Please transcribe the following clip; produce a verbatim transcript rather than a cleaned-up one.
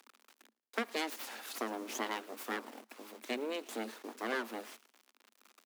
Tak jest w całym szeregu fabryk włókienniczych, metalowych,